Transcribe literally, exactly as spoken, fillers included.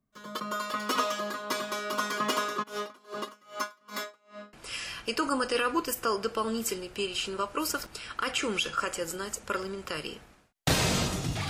Итогом этой работы стал дополнительный перечень вопросов, о чем же хотят знать парламентарии.